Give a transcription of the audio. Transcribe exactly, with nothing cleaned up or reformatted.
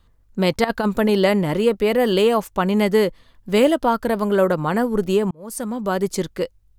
Meta கம்பெனில நெறைய பேர லே ஆஃப் பண்ணினது வேல பாக்கறவங்களோட மன உறுதிய மோசமா பாதிச்சிருக்கு.